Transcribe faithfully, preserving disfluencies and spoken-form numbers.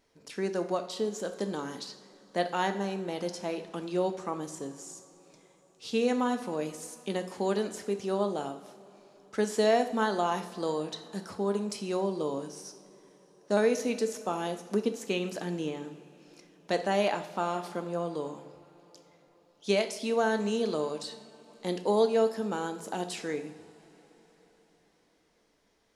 through the watches of the night, that I may meditate on your promises. Hear my voice in accordance with your love. Preserve my life, Lord, according to your laws. Those who despise wicked schemes are near, but they are far from your law. Yet you are near, Lord, and all your commands are true.